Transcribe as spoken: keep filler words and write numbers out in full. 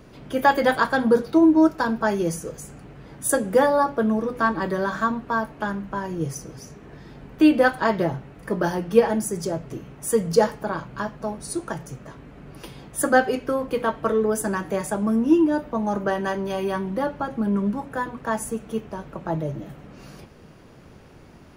Kita tidak akan bertumbuh tanpa Yesus. Segala penurutan adalah hampa tanpa Yesus. Tidak ada kebahagiaan sejati, sejahtera, atau sukacita. Sebab itu kita perlu senantiasa mengingat pengorbanannya yang dapat menumbuhkan kasih kita kepadanya.